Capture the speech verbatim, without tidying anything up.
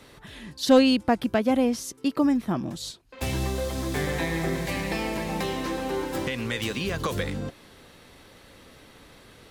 Soy Paqui Pallares y comenzamos. En Mediodía COPE.